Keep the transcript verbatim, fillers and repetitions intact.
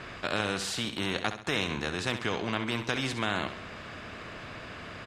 eh, si eh, attende, ad esempio un ambientalismo